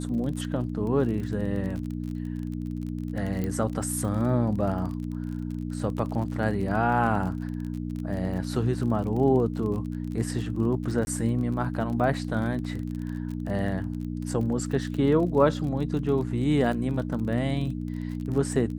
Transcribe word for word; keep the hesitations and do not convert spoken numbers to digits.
muitos cantores, é, é, Exalta Samba, Só Pra Contrariar, é, Sorriso Maroto. Esses grupos assim me marcaram bastante. É, são músicas que eu gosto muito de ouvir, anima também. E você,